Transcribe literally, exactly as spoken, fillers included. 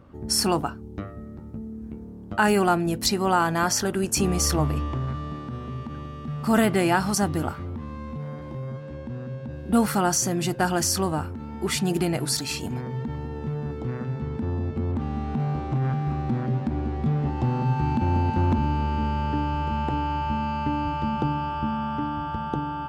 Slova. Ajola mě přivolá následujícími slovy. Korede, já ho zabila. Doufala jsem, že tahle slova už nikdy neuslyším.